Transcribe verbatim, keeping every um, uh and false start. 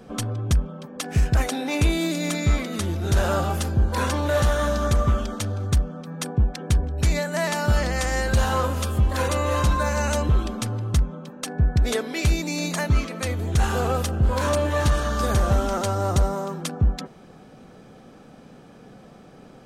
I need love.